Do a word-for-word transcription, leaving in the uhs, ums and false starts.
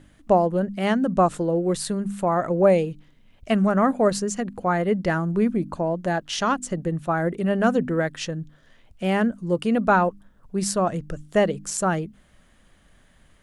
Baldwin and the buffalo were soon far away, and when our horses had quieted down we recalled that shots had been fired in another direction, and, looking about, we saw a pathetic sight.